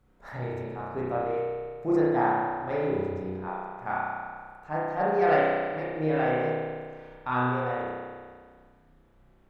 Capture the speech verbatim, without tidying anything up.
ใช่ครับคือตอนนี้ผู้จัดการไม่อยู่จริงๆครับครับถ้าถ้ามีอะไรไม่มีอะไรเนี่ยอ่ามีอะไร